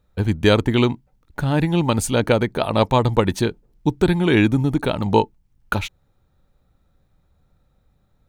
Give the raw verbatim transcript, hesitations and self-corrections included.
പല വിദ്യാർത്ഥികളും കാര്യങ്ങൾ മനസ്സിലാക്കാതെ കാണാപ്പാഠം പഠിച്ച് ഉത്തരങ്ങൾ എഴുതുന്നത് കാണുമ്പോ കഷ്ട